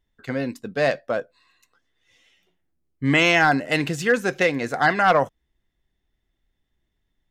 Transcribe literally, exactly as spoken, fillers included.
committed into the bit, but man, and because here's the thing is I'm not a